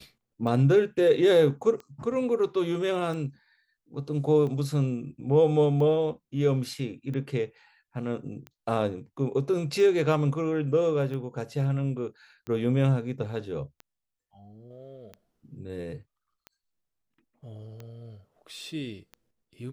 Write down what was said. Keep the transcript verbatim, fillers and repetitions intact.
만들 때, 예, 그, 그런 거로 또 유명한 어떤 그 무슨 뭐 뭐 뭐 이 음식 이렇게 하는, 아, 그 어떤 지역에 가면 그걸 넣어 가지고 같이 하는 거로 유명하기도 하죠. 오, 네. 어, 혹시 이